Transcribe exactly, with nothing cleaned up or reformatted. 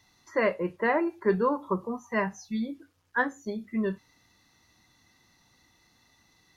Le succès est tel que d'autres concerts suivent, ainsi qu'une